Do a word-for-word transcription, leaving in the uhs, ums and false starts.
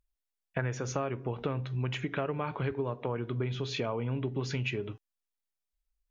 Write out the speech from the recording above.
É necessário, portanto, modificar o marco regulatório do bem social em um duplo sentido.